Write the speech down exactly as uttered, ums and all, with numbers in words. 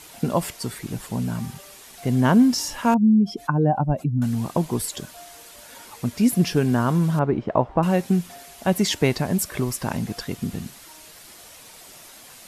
hatten oft so viele Vornamen. Genannt haben mich alle aber immer nur Auguste. Und diesen schönen Namen habe ich auch behalten, als ich später ins Kloster eingetreten bin.